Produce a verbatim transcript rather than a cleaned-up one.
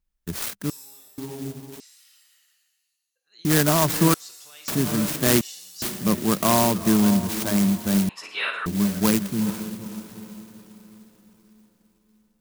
to school. You're at all sorts of places and stations, but we're all doing the same thing together. We're waking